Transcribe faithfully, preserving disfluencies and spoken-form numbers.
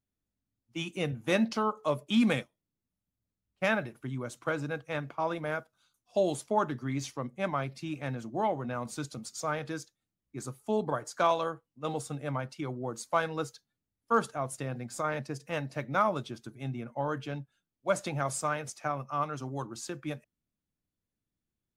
the inventor of email, candidate for U S president and polymath, holds four degrees from M I T and is world-renowned systems scientist. He is a Fulbright Scholar, Lemelson M I T Awards finalist, first outstanding scientist and technologist of Indian origin, Westinghouse Science Talent Honors Award recipient,